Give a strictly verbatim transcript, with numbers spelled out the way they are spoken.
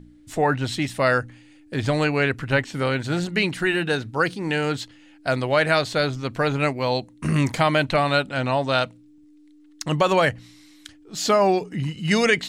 forge a ceasefire is the only way to protect civilians. This is being treated as breaking news, and the White House says the president will comment on it and all that. And by the way, so you would ex-